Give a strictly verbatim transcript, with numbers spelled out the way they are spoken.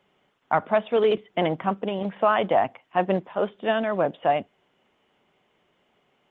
Our press release and accompanying slide deck have been posted on our website